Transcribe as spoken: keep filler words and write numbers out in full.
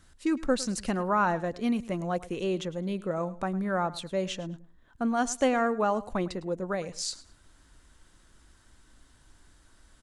Few persons can arrive at anything like the age of a Negro by mere observation, unless they are well acquainted with the race.